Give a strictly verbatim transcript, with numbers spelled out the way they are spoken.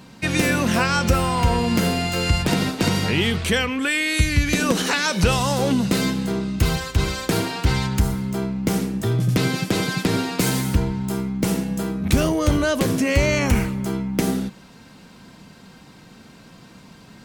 You can believe you have done. Go another day.